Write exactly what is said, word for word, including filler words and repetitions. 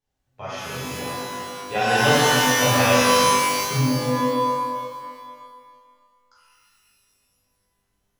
başlıyor. Yani nasıl hayal